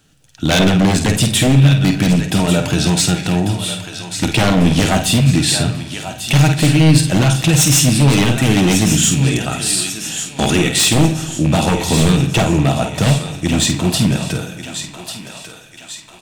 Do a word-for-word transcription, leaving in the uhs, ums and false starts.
La noblesse d'attitude, dépénitant à la présence intense, le calme hiératique des saints, caractérise l'art classicisant et intériorisé de Subleiras, en réaction au baroque romain de Carlo Maratta et de ses continuateurs.